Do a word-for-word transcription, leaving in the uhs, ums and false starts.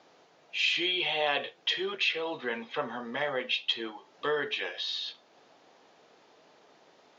She had two children from her marriage to Burgess.